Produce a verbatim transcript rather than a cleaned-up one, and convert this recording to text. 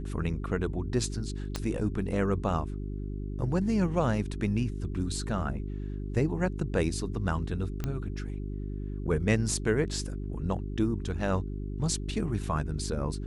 for an incredible distance to the open air above, and when they arrived beneath the blue sky, they were at the base of the mountain of purgatory, where men's spirits that were not doomed to hell must purify themselves